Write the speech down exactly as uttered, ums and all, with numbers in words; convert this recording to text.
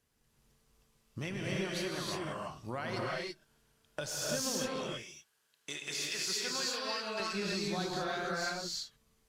Maybe, maybe I'm saying it wrong. Right? Right? A simile. Is, is the simile the one that uses like or as?